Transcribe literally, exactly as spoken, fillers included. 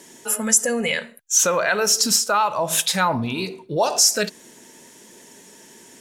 from Estonia. So Alice, to start off, tell me, what's that